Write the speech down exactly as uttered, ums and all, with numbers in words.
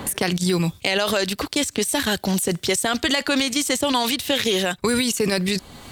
Pascal Guillaume. Et alors, euh, du coup, qu'est-ce que ça raconte cette pièce ? C'est un peu de la comédie, c'est ça ? On a envie de faire rire. Oui, oui, c'est notre but.